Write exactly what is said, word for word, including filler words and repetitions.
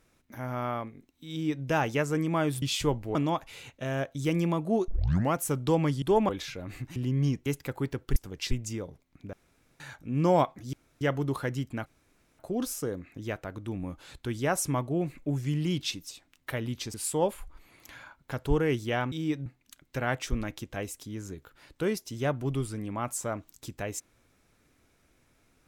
И да, я занимаюсь еще больше, но э, я не могу заниматься дома и дома больше. Лимит, есть какой-то предел. Да. Но я буду ходить на курсы, я так думаю, то я смогу увеличить количество часов, которые я и трачу на китайский язык. То есть я буду заниматься китайским.